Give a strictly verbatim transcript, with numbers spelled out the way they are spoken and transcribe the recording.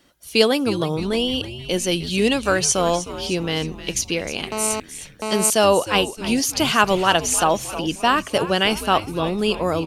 Feeling lonely is a universal human experience. And so I used to have a lot of self-feedback that when I felt lonely or